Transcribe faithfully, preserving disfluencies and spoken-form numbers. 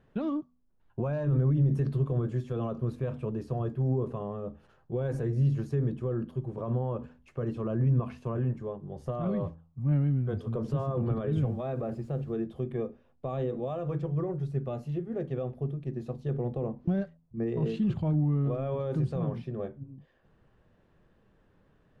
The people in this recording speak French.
Là, hein. Ouais, non mais oui, mais tu sais, le truc en mode juste tu vas dans l'atmosphère, tu redescends et tout, enfin, euh, ouais, ça existe, je sais, mais tu vois, le truc où vraiment euh, tu peux aller sur la Lune, marcher sur la Lune, tu vois. Bon, ça, Ah euh, oui, ouais, ouais, mais un non, truc ça, comme ça, c'est ça, ou pas même aller prévu, sur, hein. ouais, bah c'est ça, tu vois, des trucs euh, pareil. Voilà, la voiture volante, je sais pas. Si j'ai vu là qu'il y avait un proto qui était sorti il y a pas longtemps là. Ouais, en Mais Chine, je écoute, crois, ou ouais, euh, un truc ouais, c'est comme ça, ça. ouais, en Chine, ouais.